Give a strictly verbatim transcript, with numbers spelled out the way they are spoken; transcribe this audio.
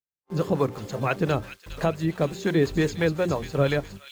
زه خبر کوم سمعتنا كابجي كابسوري اس بي اس ميلبن استراليا